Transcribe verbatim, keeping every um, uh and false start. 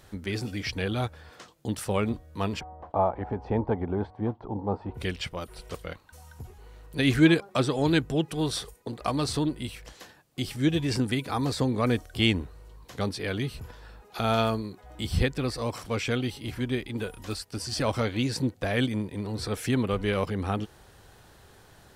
wesentlich schneller und vor allem man äh, effizienter gelöst wird und man sich Geld spart dabei. Ich würde, also ohne Botrus und Amazon, ich, ich würde diesen Weg Amazon gar nicht gehen, ganz ehrlich. Ähm, ich hätte das auch wahrscheinlich, ich würde, in der, das, das ist ja auch ein Riesenteil in, in unserer Firma, da wir auch im Handel